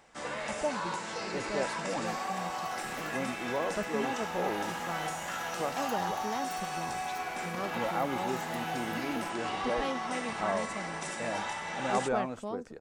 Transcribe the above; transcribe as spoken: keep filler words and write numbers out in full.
It's that point when love grows cold, trust drops. You know, I was listening to the news the other day, uh, and I mean, I'll be honest with you.